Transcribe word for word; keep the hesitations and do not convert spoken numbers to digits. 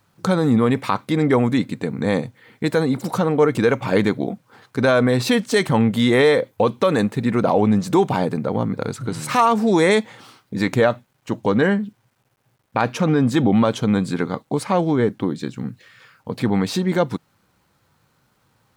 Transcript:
입국하는 인원이 바뀌는 경우도 있기 때문에 일단은 입국하는 거를 기다려 봐야 되고 그다음에 실제 경기에 어떤 엔트리로 나오는지도 봐야 된다고 합니다. 그래서, 그래서 사후에 이제 계약 조건을 맞췄는지 못 맞췄는지를 갖고 사후에 또 이제 좀 어떻게 보면 시비가 붙